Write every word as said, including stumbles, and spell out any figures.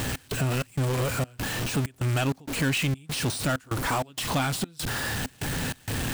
Uh, you know, uh, she'll get the medical care she needs. She'll start her college classes.